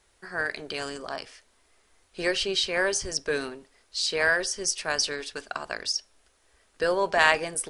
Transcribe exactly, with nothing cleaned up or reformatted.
her in daily life. He or she shares his boon, shares his treasures with others. Bilbo Baggins